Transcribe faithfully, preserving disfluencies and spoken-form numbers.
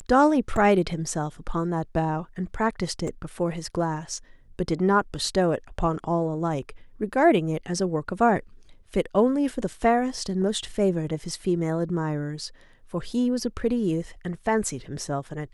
Dolly prided himself upon that bow and practised it before his glass, but did not bestow it upon all alike, regarding it as a work of art, fit only for the fairest and most favoured of his female admirers, for he was a pretty youth and fancied himself in it.